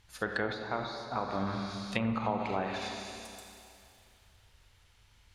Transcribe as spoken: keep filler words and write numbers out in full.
For Ghost House album Thing Called Life.